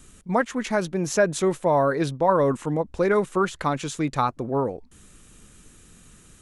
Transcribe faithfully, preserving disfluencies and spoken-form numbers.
Much which has been said so far is borrowed from what Plato first consciously taught the world.